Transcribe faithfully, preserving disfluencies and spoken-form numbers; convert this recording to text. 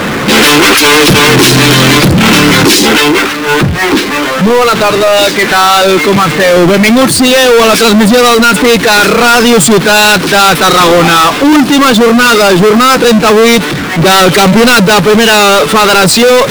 Molt bona tarda, què tal, com esteu? Benvinguts sigueu a la transmissió del Nàstic a Ràdio Ciutat de Tarragona. Última jornada, jornada trenta-vuit del campionat de Primera Federació